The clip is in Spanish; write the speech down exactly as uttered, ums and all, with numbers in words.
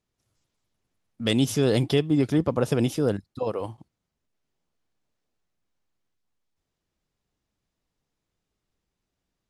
Benicio, ¿en qué videoclip aparece Benicio del Toro?